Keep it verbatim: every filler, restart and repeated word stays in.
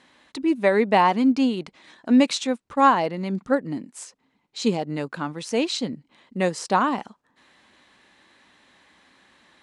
To be very bad indeed, a mixture of pride and impertinence. She had no conversation, no style.